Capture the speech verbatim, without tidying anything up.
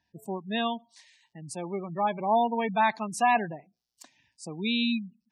to Fort Mill. And so we're going to drive it all the way back on Saturday. So we